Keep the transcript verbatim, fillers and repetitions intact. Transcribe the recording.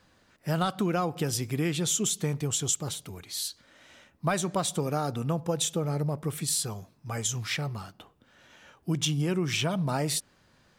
É natural que as igrejas sustentem os seus pastores. Mas o pastorado não pode se tornar uma profissão, mas um chamado. O dinheiro jamais